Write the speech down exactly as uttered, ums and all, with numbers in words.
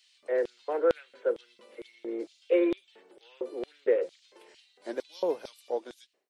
and one hundred seventy-eight were wounded. And the World Health Organization